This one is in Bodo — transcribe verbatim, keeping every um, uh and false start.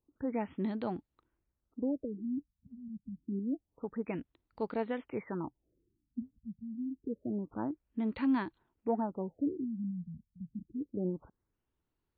फैगासिनो दं। बे ट्रेनआ सफैगोन क'क्राझार स्टेशनाव। स्टेशननिफ्राय नोंथाङा बङाइगावसिम बेनिफ्राय